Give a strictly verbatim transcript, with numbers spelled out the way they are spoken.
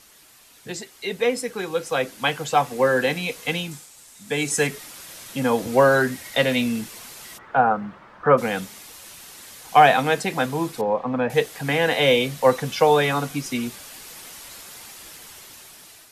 This, it basically looks like Microsoft Word. Any any basic, you know, Word editing um, program. All right, I'm going to take my Move tool. I'm going to hit Command A or Control A on a P C.